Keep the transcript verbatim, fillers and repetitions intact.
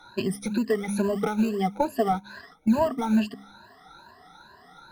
институтами самоуправления Косово норма между